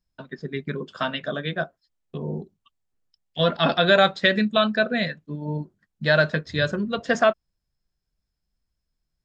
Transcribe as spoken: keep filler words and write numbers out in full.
के से लेके रोज खाने का लगेगा। तो और अ- अगर आप छह दिन प्लान कर रहे हैं तो ग्यारह छह छियासठ, मतलब छह सात